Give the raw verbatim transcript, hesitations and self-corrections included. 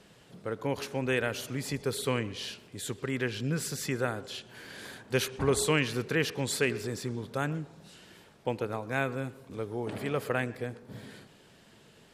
para corresponder às solicitações e suprir as necessidades das populações de três concelhos em simultâneo, Ponta Delgada, Lagoa e Vila Franca,